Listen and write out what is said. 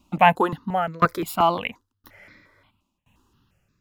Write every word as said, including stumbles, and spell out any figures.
päin kuin maan laki sallii.